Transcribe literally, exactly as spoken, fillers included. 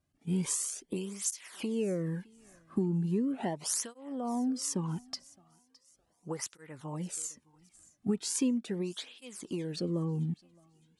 This is Fear, whom you have so long sought, whispered a voice, which seemed to reach his ears alone.